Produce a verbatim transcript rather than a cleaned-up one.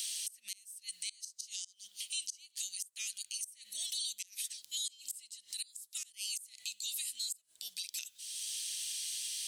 semestre deste ano indica o Estado em segundo lugar no índice de transparência e governança pública.